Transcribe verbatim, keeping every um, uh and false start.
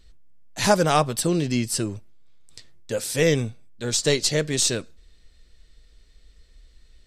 having an opportunity to defend their state championship